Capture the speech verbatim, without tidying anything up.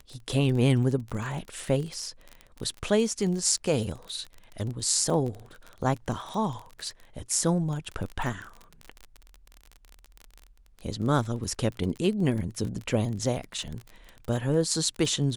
He came in with a bright face, was placed in the scales, and was sold like the hogs at so much per pound. His mother was kept in ignorance of the transaction, but her suspicions